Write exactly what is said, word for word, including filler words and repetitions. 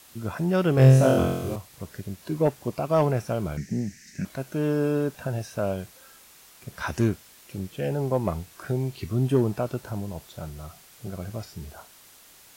그 한여름 햇살이요. 그렇게 좀 뜨겁고 따가운 햇살 말고 따뜻한 햇살 가득 좀 쬐는 것만큼 기분 좋은 따뜻함은 없지 않나 생각을 해봤습니다.